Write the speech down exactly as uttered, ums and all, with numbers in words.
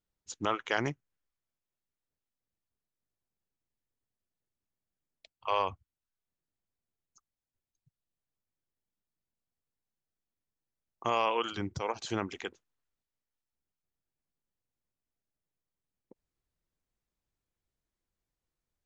في دماغك يعني؟ اه. اه، قول لي انت رحت فين قبل كده؟